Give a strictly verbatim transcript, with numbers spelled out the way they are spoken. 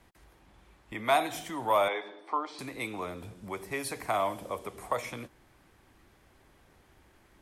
He managed to arrive first in England with his account of the Prussian